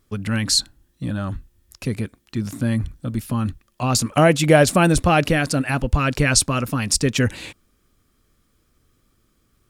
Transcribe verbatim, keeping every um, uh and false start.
of drinks, you know, kick it, do the thing. That'll be fun. Awesome. All right, you guys, find this podcast on Apple Podcasts, Spotify, and Stitcher.